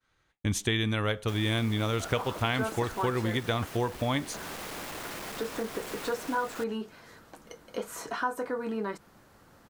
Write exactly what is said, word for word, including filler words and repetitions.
and stayed in there right till the end. You know, there's a couple times, just fourth quarter, we get down four points. Just think that it just smells really, it's, it has like a really nice